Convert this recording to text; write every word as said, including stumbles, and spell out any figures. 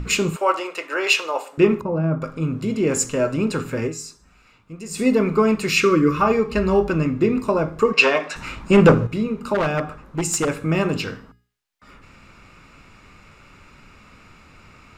For the integration of BIMCollab in D D S C A D interface. In this video I'm going to show you how you can open a BIMCollab project in the BIMCollab B C F Manager.